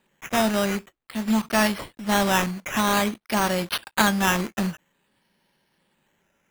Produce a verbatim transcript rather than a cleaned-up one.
steroid, cefnogaeth, felen, cae, garej, angau, ym